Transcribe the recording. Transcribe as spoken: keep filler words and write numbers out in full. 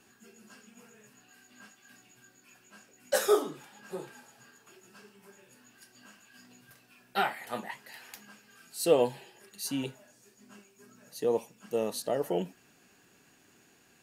Alright, I'm back. So, see, see all the, the styrofoam?